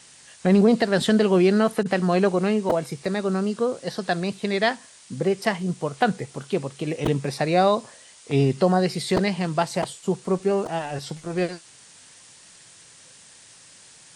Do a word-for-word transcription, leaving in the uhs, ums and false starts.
No hay ninguna intervención del gobierno frente al modelo económico o al sistema económico. Eso también genera brechas importantes. ¿Por qué? Porque el, el empresariado eh, toma decisiones en base a sus propios, a sus propios